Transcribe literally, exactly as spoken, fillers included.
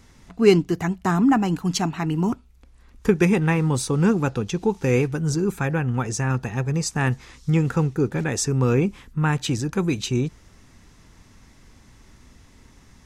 quyền từ tháng tám năm hai nghìn không trăm hai mươi mốt. Thực tế hiện nay, một số nước và tổ chức quốc tế vẫn giữ phái đoàn ngoại giao tại Afghanistan nhưng không cử các đại sứ mới mà chỉ giữ các vị trí